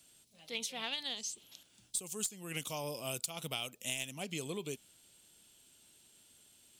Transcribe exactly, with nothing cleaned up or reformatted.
Thanks for having us. So first thing we're going to call uh, talk about, and it might be a little bit